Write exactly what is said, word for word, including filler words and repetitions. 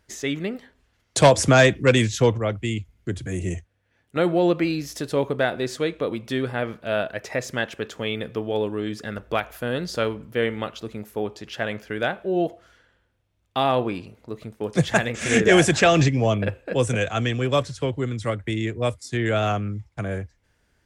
this evening? Tops, mate. Ready to talk rugby. Good to be here. No Wallabies to talk about this week, but we do have uh, a test match between the Wallaroos and the Black Ferns, so very much looking forward to chatting through that. Or are we looking forward to chatting through that? It was a challenging one, wasn't it? I mean, we love to talk women's rugby, love to um, kind of